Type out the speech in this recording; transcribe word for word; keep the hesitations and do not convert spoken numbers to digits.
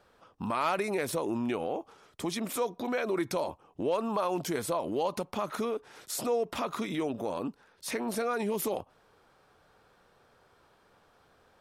마링에서 음료, 도심 속 꿈의 놀이터 원마운트에서 워터파크 스노우파크 이용권, 생생한 효소